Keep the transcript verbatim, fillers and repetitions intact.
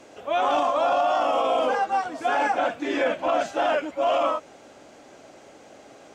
Oh, oh, Serkat diye başlar. Oh.